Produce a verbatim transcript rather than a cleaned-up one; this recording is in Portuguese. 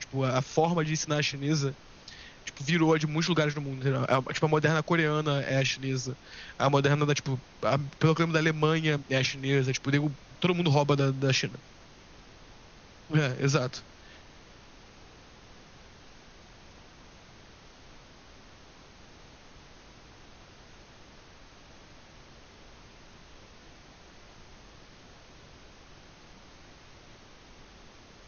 Tipo, a forma de ensinar a chinesa, tipo, virou de muitos lugares do mundo, entendeu? A, tipo, a moderna coreana é a chinesa. A moderna, da, tipo, a, pelo que eu lembro da Alemanha é a chinesa. Tipo, todo mundo rouba da, da China. É, exato.